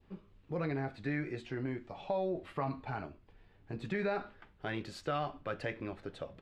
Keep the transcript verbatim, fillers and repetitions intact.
what I'm going to have to do is to remove the whole front panel. And to do that, I need to start by taking off the top.